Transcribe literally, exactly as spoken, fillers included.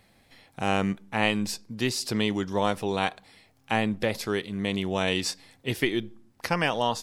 Um, and this, to me, would rival that and better it in many ways. If it had come out last